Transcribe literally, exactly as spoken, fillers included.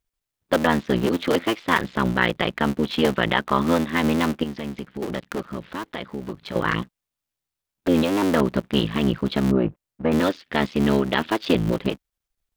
Tập đoàn sở hữu chuỗi khách sạn Sòng Bài tại Campuchia và đã có hơn hai mươi năm kinh doanh dịch vụ đặt cược hợp pháp tại khu vực châu Á. Từ những năm đầu thập kỷ hai nghìn không trăm mười, Venus Casino đã phát triển một hệ